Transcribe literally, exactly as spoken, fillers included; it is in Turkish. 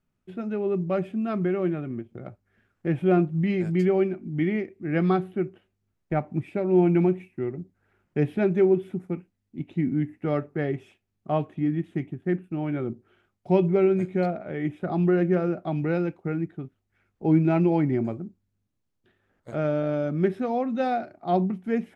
Resident Evil'ı başından beri oynadım mesela. Resident bir Evet. biri oyna, biri remastered yapmışlar. Onu oynamak istiyorum. Resident Evil sıfır, iki, üç, dört, beş, altı, yedi, sekiz hepsini oynadım. Code Evet. Veronica, e, işte Umbrella, Umbrella Chronicles oyunlarını oynayamadım. Evet. Ee, mesela orada Albert Wesker